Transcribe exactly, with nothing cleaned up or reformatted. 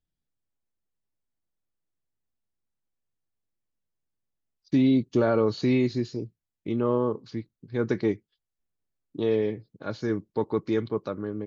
Sí, claro, sí, sí, sí. Y no, sí, fíjate que eh, hace poco tiempo también